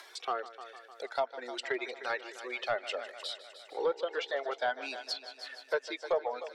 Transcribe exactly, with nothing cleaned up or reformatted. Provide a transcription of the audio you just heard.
This time, the company was trading at ninety-three times earnings. Well, let's understand what that means. That's the equivalent